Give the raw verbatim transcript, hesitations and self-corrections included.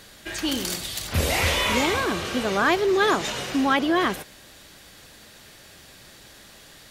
Team. Yeah, he's alive and well. Why do you ask?